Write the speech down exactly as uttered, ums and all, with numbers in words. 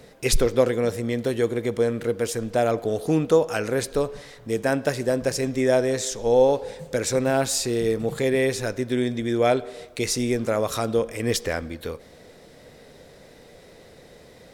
Estos dos reconocimientos yo creo que pueden representar al conjunto, al resto de tantas y tantas entidades o personas, eh, mujeres a título individual que siguen trabajando en este ámbito.